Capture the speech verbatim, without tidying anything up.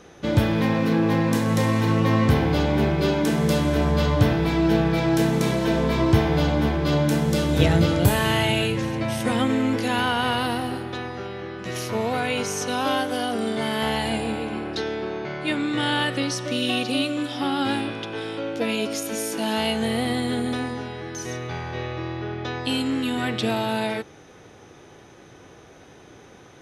Young life from God, before you saw the light, your mother's beating heart breaks the silence in your dark.